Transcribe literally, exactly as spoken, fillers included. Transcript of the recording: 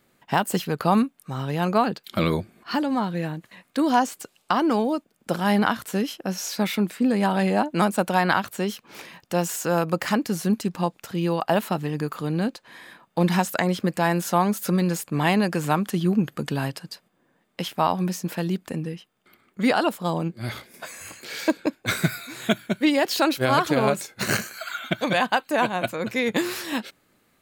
Herzlich willkommen, Marian Gold. Hallo. Hallo Marian. Du hast anno dreiundachtzig, das ist ja schon viele Jahre her, neunzehnhundertdreiundachtzig, das äh, bekannte Synthie-Pop-Trio Alphaville gegründet und hast eigentlich mit deinen Songs zumindest meine gesamte Jugend begleitet. Ich war auch ein bisschen verliebt in dich. Wie alle Frauen. Ja. Wie jetzt schon sprachlos. Wer hat, der hat. Wer hat, der hat, okay.